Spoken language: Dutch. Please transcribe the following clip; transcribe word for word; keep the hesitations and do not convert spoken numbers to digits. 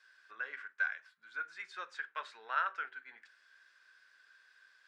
levertijd. Dus dat is iets wat zich pas later natuurlijk in die